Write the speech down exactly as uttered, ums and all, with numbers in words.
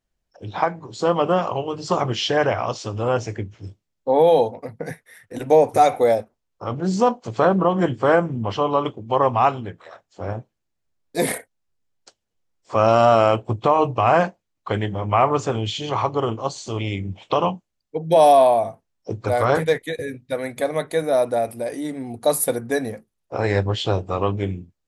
الحاج اسامه ده هو دي صاحب الشارع اصلا اللي انا ساكن فيه. اوه. البابا بتاعكو يعني. بالظبط فاهم، راجل فاهم ما شاء الله عليكم بره معلم يعني فاهم. فكنت اقعد معاه، كان يبقى معاه مثلا الشيشه حجر القص المحترم. اوبا. انت ده فاهم. كده كده انت من كلامك كده ده هتلاقيه مكسر الدنيا. اه يا باشا ده راجل